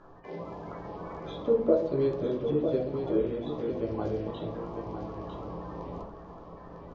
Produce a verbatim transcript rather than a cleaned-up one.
Что посоветуешь детям в мире математики?